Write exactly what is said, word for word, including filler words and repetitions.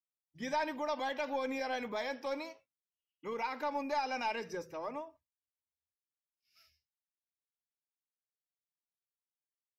గిదానికి కూడా బయటకు పోనీయరని భయంతో నువ్వు రాకముందే వాళ్ళని అరెస్ట్ చేస్తావా? నువ్వు